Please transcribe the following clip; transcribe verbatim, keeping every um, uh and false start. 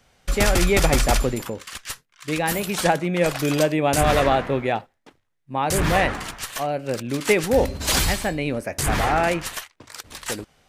और ये भाई साहब को देखो, बेगाने की शादी में अब्दुल्ला दीवाना वाला बात हो गया, मारो मैं और लूटे वो, ऐसा नहीं हो सकता भाई। चलो